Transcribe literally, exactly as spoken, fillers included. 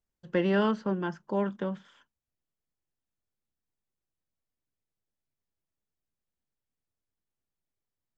Los periodos son más cortos.